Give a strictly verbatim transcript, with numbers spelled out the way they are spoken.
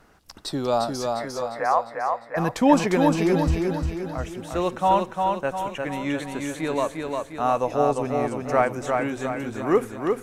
to, uh, to, uh, to uh, and the tools and the you're going to need are some silicone. That's what you're going to use to seal up uh, the holes when you drive the screws into the roof.